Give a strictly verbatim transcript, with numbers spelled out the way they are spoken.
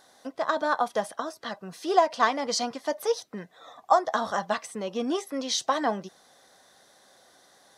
aber auf das Auspacken vieler kleiner Geschenke verzichten. Und auch Erwachsene genießen die Spannung, die